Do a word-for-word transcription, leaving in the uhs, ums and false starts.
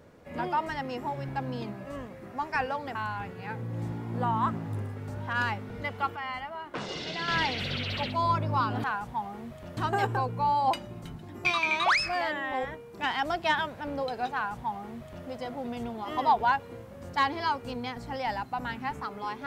แล้วก็มันจะมีพวกวิตามินป้องกันโรคเหน็บชาอย่างเงี้ยหรอใช่เหน็บกาแฟได้ปะไม่ได้โกโก้ดีกว่าค่ะของชอบเหน็บโกโก้แหมเล่นมุกแต่แอปเมื่อกี้นำดูเอกสารของดีเจภูมิเมนูอ่ะเขาบอกว่าจานที่เรากินเนี่ยเฉลี่ยแล้วประมาณแค่สามร้อยห้า